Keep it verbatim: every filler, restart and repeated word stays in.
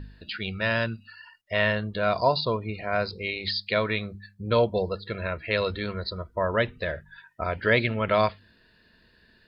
the Tree Man, and uh, also he has a scouting noble that's going to have Hail of Doom that's on the far right there. Uh, Dragon went off